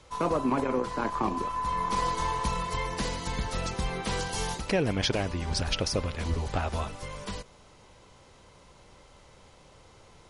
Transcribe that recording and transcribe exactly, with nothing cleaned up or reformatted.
Szabad Magyarország hangja. Kellemes rádiózást a Szabad Európával.